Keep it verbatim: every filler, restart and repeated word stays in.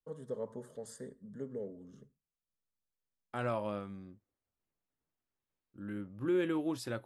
Du drapeau français bleu, blanc, rouge. Alors, euh, le bleu et le rouge, c'est la